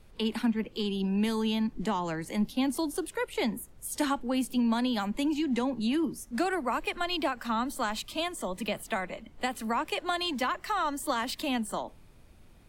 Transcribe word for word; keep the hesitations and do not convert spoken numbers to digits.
eight hundred eighty million dollars in canceled subscriptions. Stop wasting money on things you don't use. Go to rocketmoney.com slash cancel to get started. That's rocketmoney.com slash cancel.